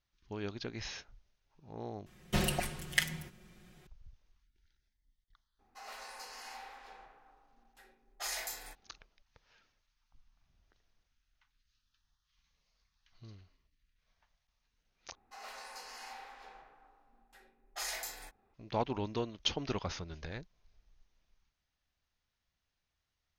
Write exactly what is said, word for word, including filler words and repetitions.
뭐 여기저기 있어. 어. 음. 나도 런던 처음 들어갔었는데.